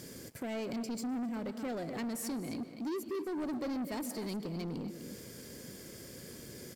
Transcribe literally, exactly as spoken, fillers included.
Prey and teaching him how to kill it, I'm assuming. These people would have been invested in Ganymede.